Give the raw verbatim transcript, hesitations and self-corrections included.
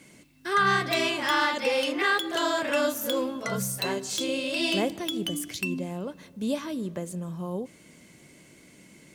Hádej, hádej, na to rozum postačí. Létají bez křídel, běhají bez nohou,